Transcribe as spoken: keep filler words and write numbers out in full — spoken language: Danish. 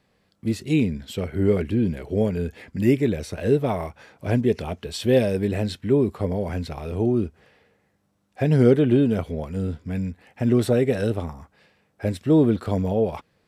Hvis en så hører lyden af hornet, men ikke lader sig advare, og han bliver dræbt af sværdet, vil hans blod komme over hans eget hoved. Han hørte lyden af hornet, men han lod sig ikke advare. Hans blod vil komme over